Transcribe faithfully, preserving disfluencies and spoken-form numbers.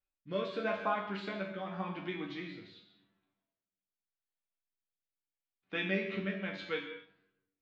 Most of that five percent have gone home to be with Jesus. They made commitments, but